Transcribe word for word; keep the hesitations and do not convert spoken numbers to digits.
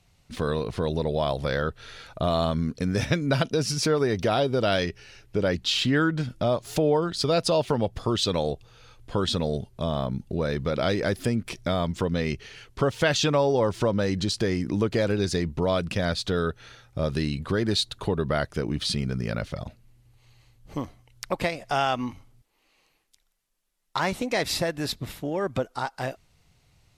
for for a little while there, um, and then not necessarily a guy that I that I cheered uh, for. So that's all from a personal personal um, way. But I, I think um, from a professional or from a just a look at it as a broadcaster, uh, the greatest quarterback that we've seen in the N F L. Hmm. Okay. Um, I think I've said this before, but I, I